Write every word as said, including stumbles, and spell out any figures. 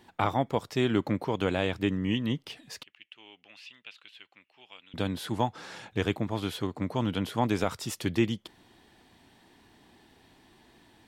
a remporté le concours de l'A R D de Munich, ce qui est plutôt bon signe parce que ce concours nous donne souvent, les récompenses de ce concours nous donnent souvent des artistes délicats.